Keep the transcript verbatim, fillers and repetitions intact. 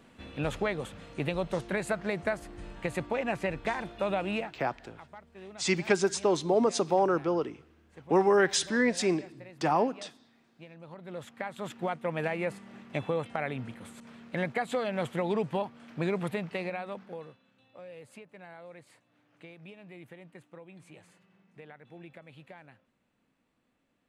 en los Juegos. Y tengo otros tres atletas que se pueden acercar todavía. Captive. See, because it's those moments of vulnerability where we're experiencing doubt. Y en el mejor de los casos, cuatro medallas en Juegos Paralímpicos. En el caso de nuestro grupo, mi grupo está integrado por eh, siete nadadores que vienen de diferentes provincias de la República Mexicana.